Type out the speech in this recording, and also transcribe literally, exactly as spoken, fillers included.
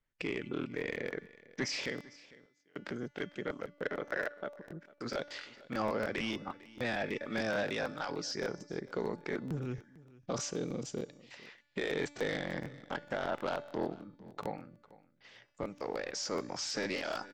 que el de que se esté tirando el pedo, o sea, me ahogaría, me daría, me daría náuseas, de como que no sé, no sé, que esté a cada rato con, con, con todo eso, no sería,